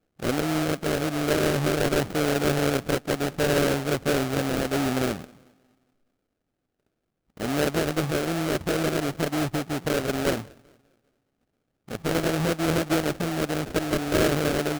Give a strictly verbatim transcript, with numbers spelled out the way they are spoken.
ومن يطع الله ورسوله فقد فاز فوزا عظيما. أما بعد فإن خير الحديث كتاب الله وخير الهدي هدي محمد صلى الله عليه